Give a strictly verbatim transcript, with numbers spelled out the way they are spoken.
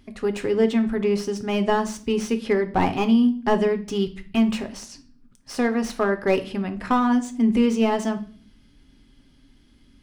which religion produces may thus be secured by any other deep interests. Service for a great human cause, enthusiasm